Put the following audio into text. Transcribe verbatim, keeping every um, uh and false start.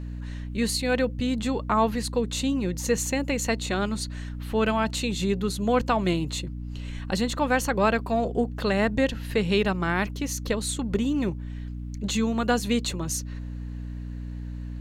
e o senhor Eupídio Alves Coutinho, de sessenta e sete anos, foram atingidos mortalmente. A gente conversa agora com o Kleber Ferreira Marques, que é o sobrinho de uma das vítimas.